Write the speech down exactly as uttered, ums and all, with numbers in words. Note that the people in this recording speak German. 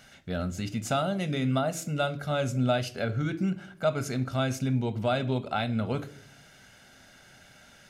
Während sich die Zahlen in den meisten Landkreisen leicht erhöhten, gab es im Kreis Limburg-Weilburg einen Rück